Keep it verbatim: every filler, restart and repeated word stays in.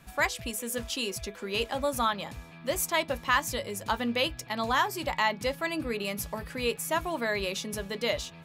fresh pieces of cheese to create a lasagna. This type of pasta is oven-baked and allows you to add different ingredients or create several variations of the dish.